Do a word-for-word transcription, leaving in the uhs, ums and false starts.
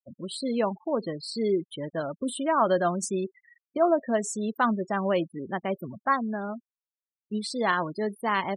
不适用，或者是觉得不需要的东西，丢了可惜，放着占位置，那该怎么办呢？于是啊，我就在 F